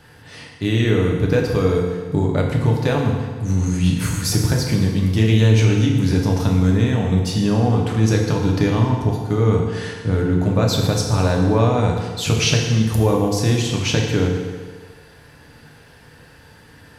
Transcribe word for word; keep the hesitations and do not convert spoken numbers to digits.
Et euh, peut-être euh, au, à plus court terme, vous, vous, c'est presque une, une guérilla juridique que vous êtes en train de mener en outillant euh, tous les acteurs de terrain pour que euh, le combat se fasse par la loi euh, sur chaque micro avancé, sur chaque... Euh,